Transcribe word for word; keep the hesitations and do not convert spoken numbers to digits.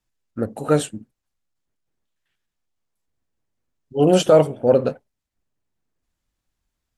مكوك اسود. ما اظنش تعرف الحوار ده.